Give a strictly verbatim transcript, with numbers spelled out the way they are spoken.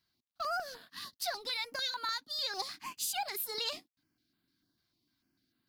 哦，整个人都要麻痹了，谢了司令。